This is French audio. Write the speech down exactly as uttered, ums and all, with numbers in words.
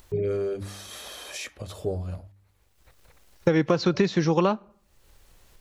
Euh, pff, je sais pas trop en vrai. T'avais pas sauté ce jour-là?